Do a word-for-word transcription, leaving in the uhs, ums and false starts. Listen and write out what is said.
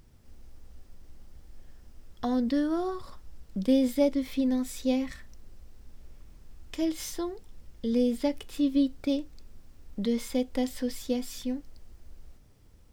En dehors des aides financières, quelles sont les activités de cette association ?